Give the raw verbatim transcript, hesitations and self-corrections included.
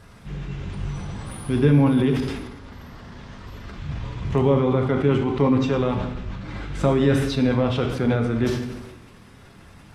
Vedem un lift. Probabil dacă apeși butonul acela sau iese cineva și acționează lift.